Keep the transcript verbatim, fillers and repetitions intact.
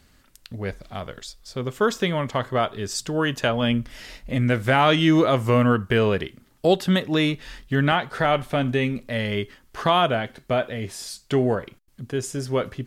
with others. So the first thing I want to talk about is storytelling and the value of vulnerability. Ultimately, you're not crowdfunding a product, but a story. This is what people